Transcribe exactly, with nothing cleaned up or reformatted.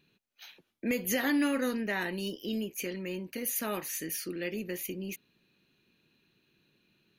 Mezzano Rondani inizialmente sorse sulla riva sinistra